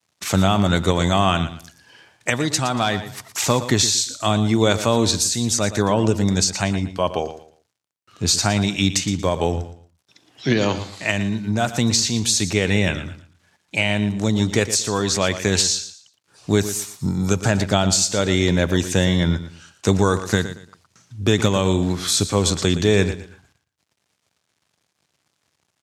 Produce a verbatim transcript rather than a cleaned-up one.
phenomena going on. Every time I focus on U F Os, it seems like they're all living in this tiny bubble, this tiny E T bubble. Yeah. And nothing seems to get in. And when you get stories like this with the Pentagon study and everything and the work that Bigelow supposedly did,